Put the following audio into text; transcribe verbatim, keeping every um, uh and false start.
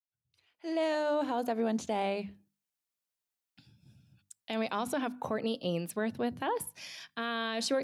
Hello, how's everyone today? And we also have Courtney Ainsworth with us. Uh, she works